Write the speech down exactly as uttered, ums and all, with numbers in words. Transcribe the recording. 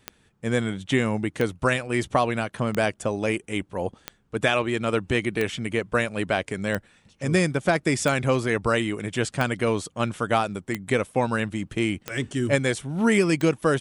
and then it's June because Brantley's probably not coming back till late April. But that'll be another big addition to get Brantley back in there. And then the fact they signed Jose Abreu, and it just kind of goes unforgotten that they get a former M V P. Thank you. And this really good first